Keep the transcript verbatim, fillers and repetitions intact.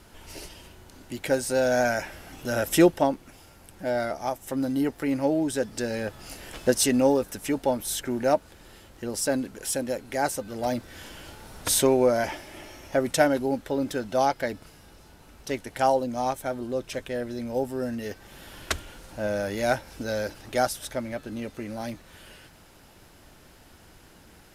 because uh, the fuel pump uh, off from the neoprene hose that uh, lets you know if the fuel pump's screwed up. It'll send send that gas up the line. So uh, every time I go and pull into the dock, I take the cowling off, have a look, check everything over, and the, uh, yeah, the gas was coming up the neoprene line.